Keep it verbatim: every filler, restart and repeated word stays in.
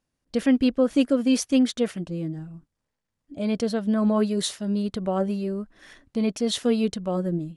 Different people think of these things differently, you know. And it is of no more use for me to bother you than it is for you to bother me.